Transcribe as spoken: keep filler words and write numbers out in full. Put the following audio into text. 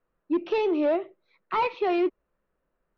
You came here. I'll show you.